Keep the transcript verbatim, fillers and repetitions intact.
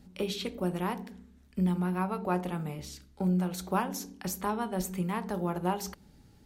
Eixe quadrat n'amagava quatre més, un dels quals estava destinat a guardar els